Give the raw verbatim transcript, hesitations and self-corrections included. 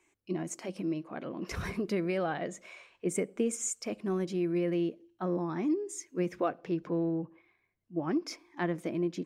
you know, it's taken me quite a long time to realise, is that this technology really aligns with what people want out of the energy